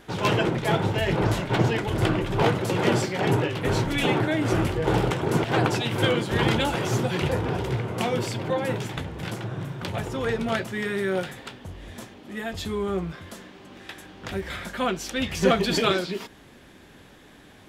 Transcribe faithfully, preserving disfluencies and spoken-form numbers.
That's why I left the gaps there, because you can see what's in the focus on getting ahead then. It's really crazy. Yeah. It actually feels really nice. Like, I was surprised. I thought it might be a, uh, the actual, um, I, I can't speak, so I'm just like...